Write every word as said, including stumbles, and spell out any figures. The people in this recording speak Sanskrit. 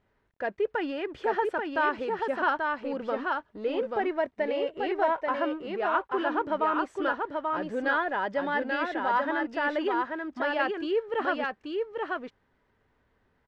कतिपयेभ्यः सप्ताहेभ्यः पूर्वं लेन् परिवर्तने एव अहं व्याकुलः भवामि स्म। अधुना राजमार्गेषु वाहनं चालयन् मया तीव्रः तीव्रः